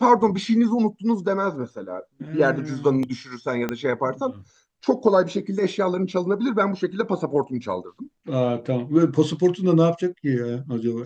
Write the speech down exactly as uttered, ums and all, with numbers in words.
pardon bir şeyinizi unuttunuz demez mesela. Bir yerde hmm. cüzdanını düşürürsen ya da şey yaparsan. Hmm. Çok kolay bir şekilde eşyaların çalınabilir. Ben bu şekilde pasaportumu çaldırdım. Aa, tamam. Ve pasaportunu da ne yapacak ki ya acaba?